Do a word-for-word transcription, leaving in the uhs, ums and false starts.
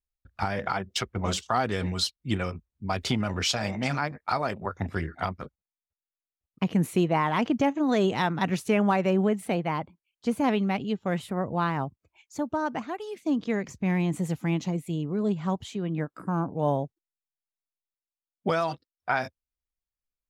I, I took the most pride in was, you know, my team members saying, man, I, I like working for your company. I can see that. I could definitely um, understand why they would say that, just having met you for a short while. So, Bob, how do you think your experience as a franchisee really helps you in your current role? Well, I,